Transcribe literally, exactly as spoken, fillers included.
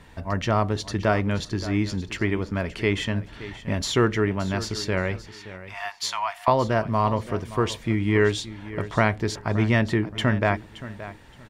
Our job is to diagnose disease and to treat it with medication and surgery when necessary. And so I followed that model for the first few years of practice. I began to turn back